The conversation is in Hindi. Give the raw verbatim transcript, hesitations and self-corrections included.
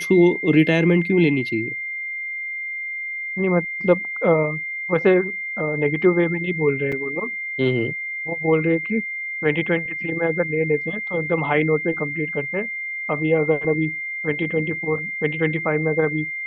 उसको रिटायरमेंट क्यों लेनी चाहिए? नहीं मतलब अ, वैसे नेगेटिव वे में नहीं बोल रहे हैं वो लोग। हम्म। वो बोल रहे हैं कि ट्वेंटी ट्वेंटी थ्री में अगर ले लेते हैं तो एकदम हाई नोट पे कंप्लीट करते हैं। अभी अगर अभी twenty twenty four twenty twenty five में अगर अभी